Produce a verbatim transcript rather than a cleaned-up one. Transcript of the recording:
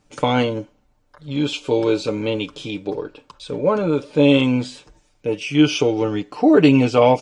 find useful is a mini keyboard. So one of the things that's useful when recording is also